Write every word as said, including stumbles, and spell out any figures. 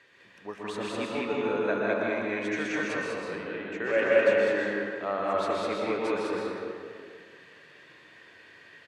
For some people, that that means church or something. Church. Uh, for some people, it's like